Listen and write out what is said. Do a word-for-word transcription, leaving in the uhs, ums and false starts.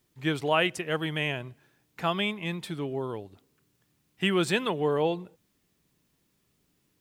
gives light to every man coming into the world. He was in the world,